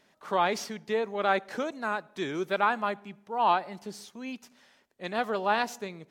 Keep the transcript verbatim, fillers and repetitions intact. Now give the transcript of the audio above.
Christ, who did what I could not do, that I might be brought into sweet and everlasting